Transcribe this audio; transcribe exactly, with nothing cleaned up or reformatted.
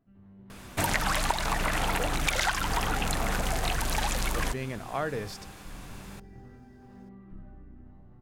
But being an artist